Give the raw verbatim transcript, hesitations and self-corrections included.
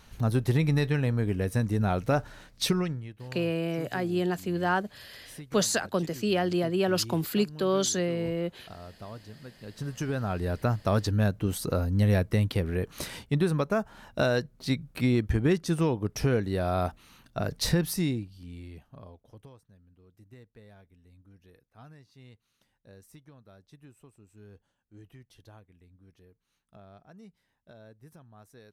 Que allí en la ciudad pues acontecía el día a día los conflictos. Eh,